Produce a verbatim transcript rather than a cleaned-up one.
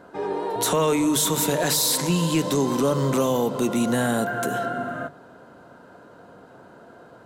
تا یوسف اصلی دوران را ببیند